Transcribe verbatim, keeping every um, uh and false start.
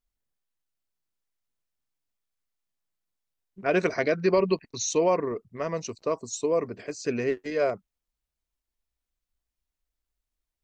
عارف الحاجات دي برضو في الصور، مهما شفتها في الصور بتحس اللي هي